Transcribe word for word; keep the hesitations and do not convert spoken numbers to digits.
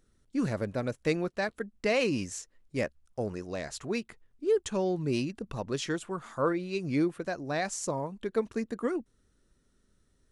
You haven't done a thing with that for days, yet only last week you told me the publishers were hurrying you for that last song to complete the group.